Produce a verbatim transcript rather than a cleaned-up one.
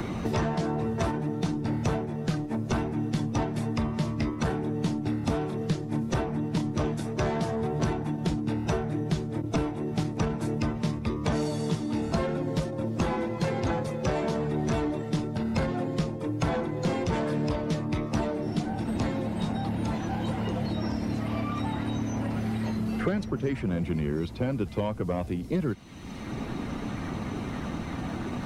Transportation engineers tend to talk about the inter